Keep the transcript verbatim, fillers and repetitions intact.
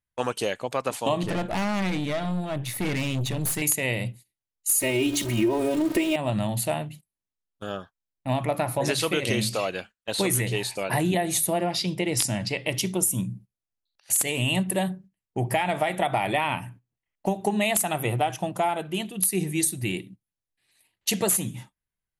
Como que é? Qual plataforma Nome que é? tra... Ai, é uma diferente. Eu não sei se é, se é H B O. Eu não tenho ela, não, sabe? Ah. É uma Mas plataforma é sobre o que a diferente. história? É Pois sobre o que a é. história? Aí a história eu achei interessante. É, é tipo assim: você entra, o cara vai trabalhar. co- Começa, na verdade, com o cara dentro do serviço dele. Tipo assim,